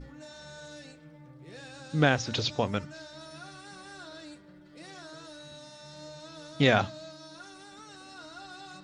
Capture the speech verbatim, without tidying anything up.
Massive disappointment. Yeah.